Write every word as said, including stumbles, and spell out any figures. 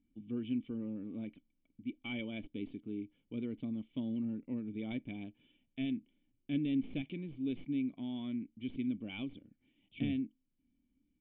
version for like the iOS, basically, whether it's on the phone or, or the iPad. And and then second is listening on just in the browser. Sure. And